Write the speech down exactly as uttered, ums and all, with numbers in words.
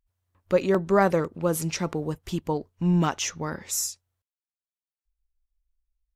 But your brother was in trouble with people much worse."